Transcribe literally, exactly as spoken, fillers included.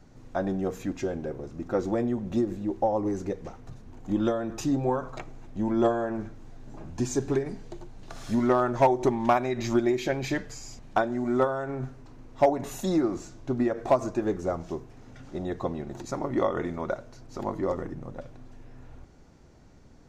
and in your future endeavors. Because when you give, you always get back. You learn teamwork, you learn discipline, you learn how to manage relationships, and you learn how it feels to be a positive example in your community. Some of you already know that. Some of you already know that.